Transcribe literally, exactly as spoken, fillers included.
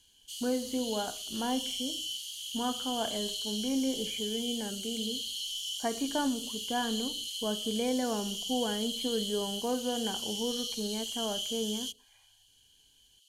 mwezi wa Machi mwaka wa elfu mbili ishirini na mbili katika mkutano wa kilele wa mkuu wa nchi ulioongozwa na Uhuru Kenyatta wa Kenya.